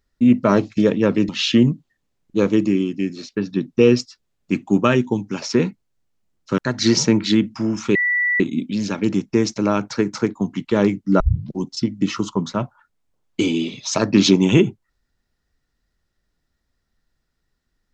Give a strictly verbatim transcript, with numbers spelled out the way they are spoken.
Il paraît qu'il y avait en Chine, il y avait des, des espèces de tests, des cobayes qu'on plaçait, enfin, quatre G, cinq G pour faire. Ils avaient des tests là très, très compliqués avec de la robotique, des choses comme ça. Et ça a dégénéré.